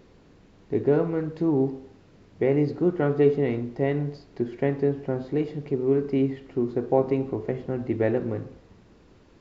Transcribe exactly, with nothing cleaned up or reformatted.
the Government too values good translation and intends to strengthen translation capabilities through supporting professional development